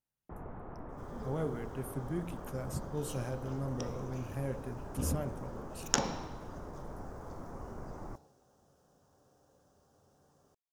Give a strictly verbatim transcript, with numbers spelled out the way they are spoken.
However, the Fubuki class also had a number of inherited design problems.